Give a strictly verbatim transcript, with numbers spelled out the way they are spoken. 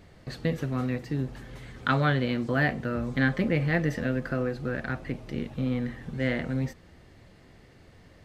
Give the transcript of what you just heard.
Expensive on there too. I wanted it in black though, and I think they had this in other colors, but I picked it in that. Let me see.